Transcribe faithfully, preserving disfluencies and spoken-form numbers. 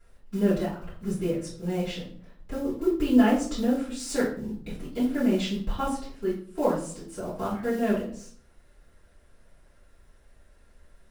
No doubt, was the explanation, though it would be nice to know for certain if the information positively forced itself on her notice.